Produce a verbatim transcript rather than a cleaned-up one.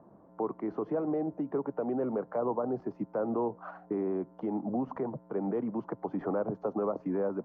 porque socialmente, y creo que también el mercado va necesitando eh, quien busque emprender y busque posicionar estas nuevas ideas de